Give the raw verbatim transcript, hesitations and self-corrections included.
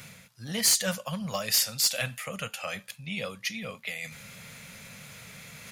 List of unlicensed and prototype Neo Geo game.